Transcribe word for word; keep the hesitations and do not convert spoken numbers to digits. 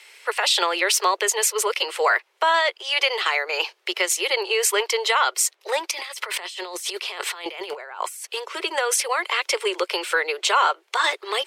Professional your small business was looking for. But you didn't hire me because you didn't use LinkedIn Jobs. LinkedIn has professionals you can't find anywhere else, including those who aren't actively looking for a new job, but might